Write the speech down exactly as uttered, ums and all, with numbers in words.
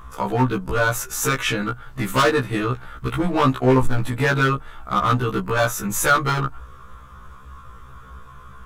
of all the brass section divided here, but we want all of them together uh, under the brass ensemble.